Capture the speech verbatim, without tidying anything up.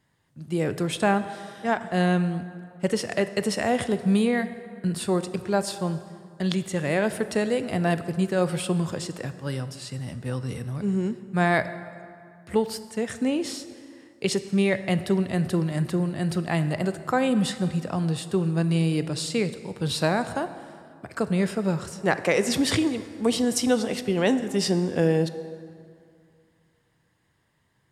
die doorstaan. Ja. Um, het, is, het, het is eigenlijk meer een soort, in plaats van een literaire vertelling, en dan heb ik het niet over sommige, er zitten echt briljante zinnen en beelden in hoor. Mm-hmm. Maar plottechnisch is het meer en toen en toen en toen en toen einde. En dat kan je misschien ook niet anders doen wanneer je je baseert op een saga. Maar ik had meer verwacht. Nou, kijk, het is misschien, moet je het zien als een experiment. Het is een uh,